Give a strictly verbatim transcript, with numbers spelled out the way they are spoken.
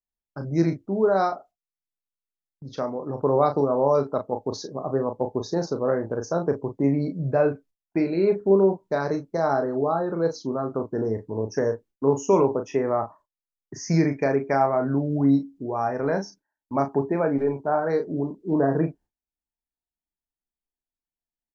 addirittura, diciamo, l'ho provato una volta, poco se- aveva poco senso, però era interessante, potevi dal telefono caricare wireless su un altro telefono, cioè non solo faceva, si ricaricava lui wireless, ma poteva diventare un- una